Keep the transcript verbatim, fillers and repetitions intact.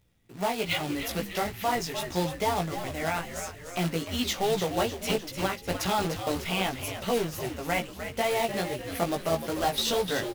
Riot helmets with dark visors pulled down over their eyes, and they each hold a white-tipped black baton with both hands, posed at the ready, diagonally from above the left shoulder.